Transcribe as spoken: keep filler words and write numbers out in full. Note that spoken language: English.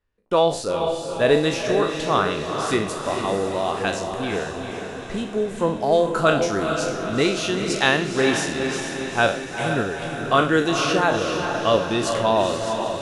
Also, that in the short time since Baha'u'llah has appeared, people from all countries, nations, and races have entered under the shadow of this cause.